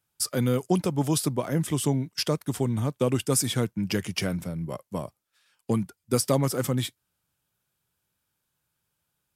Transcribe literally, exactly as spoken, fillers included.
eine unterbewusste Beeinflussung stattgefunden hat, dadurch, dass ich halt ein Jackie Chan-Fan war. Und das damals einfach nicht